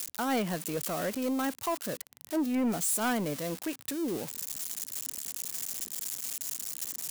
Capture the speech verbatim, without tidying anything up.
I have the authority in my pocket, and you must sign it, and quick too."